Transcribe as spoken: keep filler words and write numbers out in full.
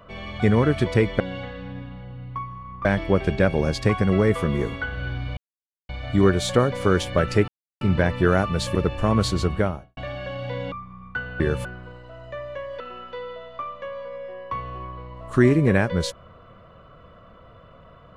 in order to take back what the devil has taken away from you. You are to start first by taking back your atmosphere, the promises of God. Creating an atmosphere